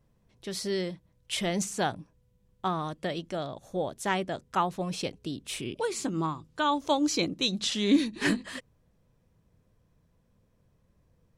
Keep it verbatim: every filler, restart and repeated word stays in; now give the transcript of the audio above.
就是全省呃的一个火灾的高风险地区。为什么高风险地区？